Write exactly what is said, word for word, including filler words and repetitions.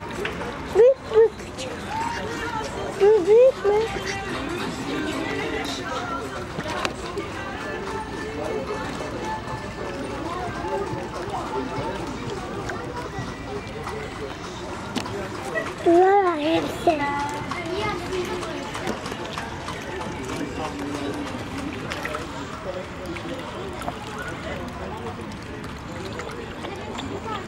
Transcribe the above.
Büyük büyük küçük. Bu büyük mü? Bunlar var hepsi.